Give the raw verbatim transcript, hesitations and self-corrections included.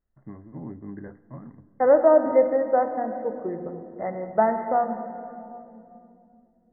Aklınızda uygun bilet var mı? Karadağ biletleri zaten çok uygun. Yani ben şu an